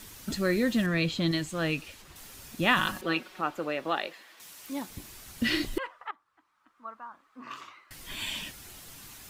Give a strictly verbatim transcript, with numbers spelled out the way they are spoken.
to where your generation is like, yeah, like pot's a way of life. Yeah. What about it?